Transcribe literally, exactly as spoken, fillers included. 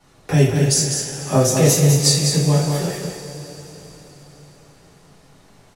Papers. I was getting into the workflow.